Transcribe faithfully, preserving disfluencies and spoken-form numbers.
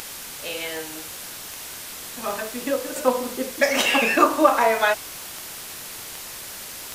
And how I feel this whole video. Why am I?